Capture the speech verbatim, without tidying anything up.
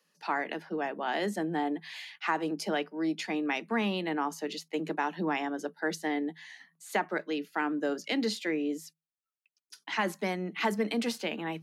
part of who I was, and then having to like retrain my brain and also just think about who I am as a person separately from those industries has been has been interesting. And I